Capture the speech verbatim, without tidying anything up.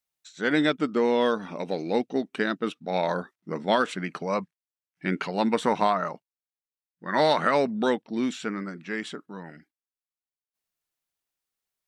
sitting at the door of a local campus bar, the Varsity Club, in Columbus, Ohio, when all hell broke loose in an adjacent room.